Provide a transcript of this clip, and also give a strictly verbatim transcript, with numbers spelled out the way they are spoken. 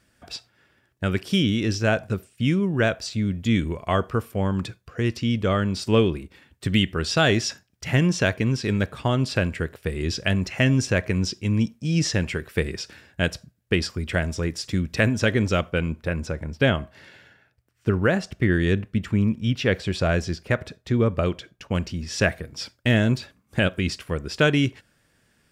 Now the key is that the few reps you do are performed pretty darn slowly. To be precise, ten seconds in the concentric phase and ten seconds in the eccentric phase. That basically translates to ten seconds up and ten seconds down. The rest period between each exercise is kept to about twenty seconds. And, at least for the study,